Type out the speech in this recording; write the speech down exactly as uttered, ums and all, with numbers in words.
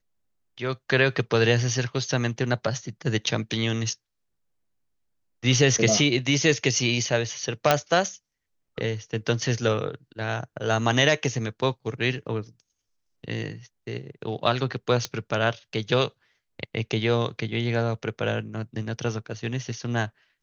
Yo creo que podrías hacer justamente una pastita de champiñones. Dices que Pero, sí, dices que sí sabes hacer pastas. Este, entonces lo, la, la manera que se me puede ocurrir o, este, o algo que puedas preparar que yo, eh, que yo, que yo he llegado a preparar en, o- en otras ocasiones es una